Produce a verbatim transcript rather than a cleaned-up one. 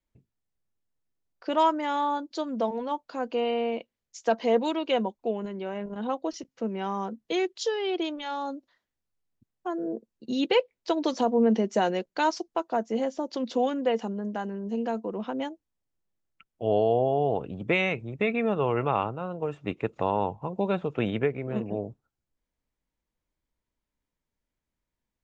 그러면 좀 넉넉하게 진짜 배부르게 먹고 오는 여행을 하고 싶으면 일주일이면 한 이백 정도 잡으면 되지 않을까? 숙박까지 해서 좀 좋은 데 잡는다는 생각으로 하면? 어, 이백, 이백이면 얼마 안 하는 걸 수도 있겠다. 한국에서도 이백이면 응, 뭐,